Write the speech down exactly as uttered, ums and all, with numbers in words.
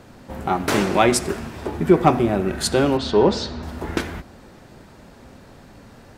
um, being wasted. If you're pumping out an external source,